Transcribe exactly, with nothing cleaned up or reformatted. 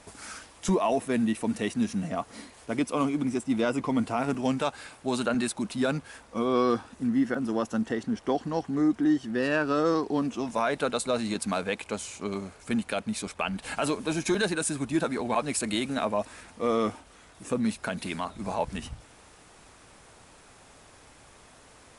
zu aufwendig vom Technischen her. Da gibt es auch noch übrigens jetzt diverse Kommentare drunter, wo sie dann diskutieren, äh, inwiefern sowas dann technisch doch noch möglich wäre und so weiter. Das lasse ich jetzt mal weg, das äh, finde ich gerade nicht so spannend. Also das ist schön, dass ihr das diskutiert, habe ich auch überhaupt nichts dagegen, aber äh, für mich kein Thema, überhaupt nicht.